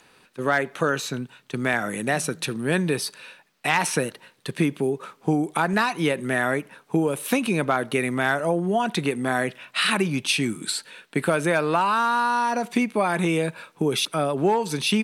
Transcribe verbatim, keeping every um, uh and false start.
the right person to marry. And that's a tremendous asset to people who are not yet married, who are thinking about getting married or want to get married. How do you choose? Because there are a lot of people out here who are uh, wolves in sheep